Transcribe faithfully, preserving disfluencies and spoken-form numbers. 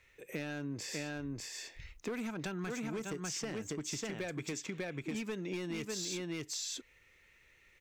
And and they really haven't done much with it since, which is too bad because too bad because even in its in its